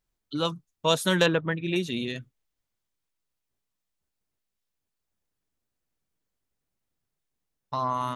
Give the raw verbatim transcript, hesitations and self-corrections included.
मतलब personal development के लिए चाहिए। हाँ